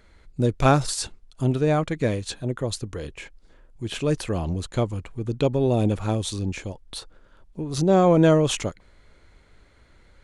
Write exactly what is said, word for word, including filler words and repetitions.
They passed under the outer gate and across the bridge, which later on was covered with a double line of houses and shops, but was now a narrow structure.